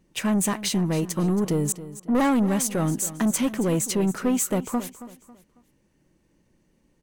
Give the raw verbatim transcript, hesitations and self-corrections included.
transaction rate on orders, allowing restaurants and takeaways to increase their profit.